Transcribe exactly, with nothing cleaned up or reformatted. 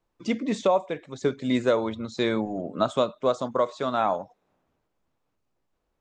tipo de software que você utiliza hoje no seu, na sua atuação profissional?